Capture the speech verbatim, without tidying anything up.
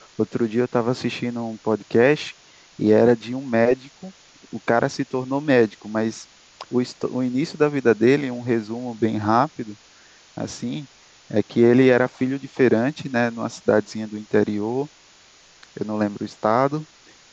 Outro dia eu estava assistindo um podcast e era de um médico. O cara se tornou médico, mas o, o início da vida dele, um resumo bem rápido, assim, é que ele era filho de feirante, né, numa cidadezinha do interior, eu não lembro o estado,